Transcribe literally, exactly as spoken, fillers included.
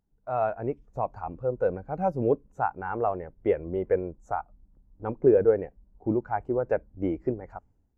อันนี้สอบถามเพิ่มเติมนะครับถ้าสมมุติสระน้ำเราเนี่ยเปลี่ยนมีเป็นสระน้ำเกลือด้วยเนี่ยคุณลูกค้าคิดว่าจะดีขึ้นไหมครับ